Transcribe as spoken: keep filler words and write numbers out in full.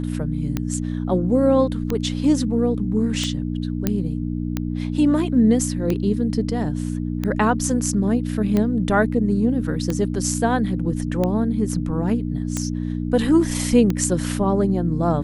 from his, a world which his world worshipped, waiting. He might miss her even to death. Her absence might, for him, darken the universe as if the sun had withdrawn his brightness. But who thinks of falling in love